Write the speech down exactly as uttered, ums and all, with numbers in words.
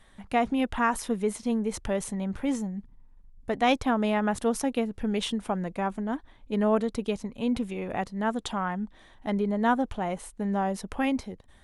gave me a pass for visiting this person in prison, but they tell me I must also get permission from the governor in order to get an interview at another time and in another place than those appointed.